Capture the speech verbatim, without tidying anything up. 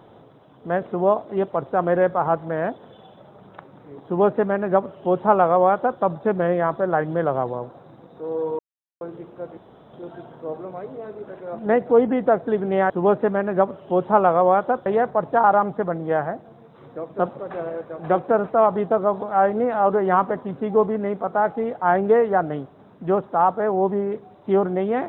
मैं सुबह, ये पर्चा मेरे हाथ में है, सुबह से मैंने जब पोछा लगा हुआ था तब से मैं यहाँ पे लाइन में लगा हुआ हूँ। तो कोई दिक्कत, प्रॉब्लम आई है अभी तक? नहीं, कोई भी तकलीफ नहीं आई। सुबह से मैंने जब पोछा लगा हुआ था, यह पर्चा आराम से बन गया है। डॉक्टर डॉक्टर तो अभी तक आए नहीं, और यहाँ पे किसी को भी नहीं पता कि आएंगे या नहीं। जो स्टाफ है वो भी श्योर नहीं है।